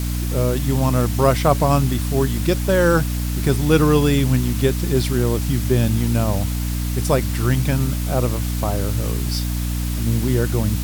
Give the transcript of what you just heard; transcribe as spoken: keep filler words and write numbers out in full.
uh, you want to brush up on before you get there, because literally when you get to Israel, if you've been, you know, it's like drinking out of a fire hose. I mean, we are going